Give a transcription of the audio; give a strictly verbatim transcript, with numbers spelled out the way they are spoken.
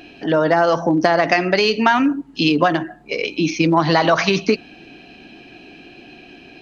logrado juntar acá en Brickman y bueno, eh, hicimos la logística